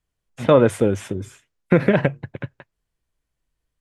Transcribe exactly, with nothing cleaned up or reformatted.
そうです、そうです、そうです。